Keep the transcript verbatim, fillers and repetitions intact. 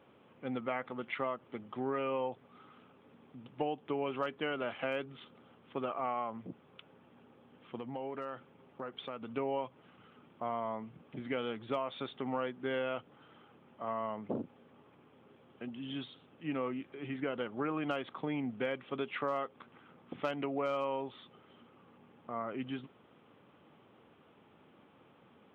in the back of the truck, the grill, both doors right there, the heads for the um, for the motor right beside the door. Um, he's got an exhaust system right there, um, and you just you know he's got a really nice clean bed for the truck, fender wells. Uh, he just